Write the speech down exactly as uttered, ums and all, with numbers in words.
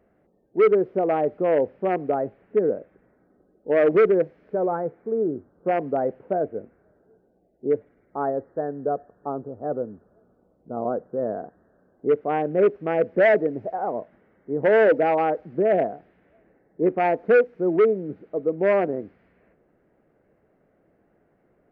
Whither shall I go from thy spirit? Or whither shall I flee from thy presence? If I ascend up unto heaven, thou art there. If I make my bed in hell, behold, thou art there. If I take the wings of the morning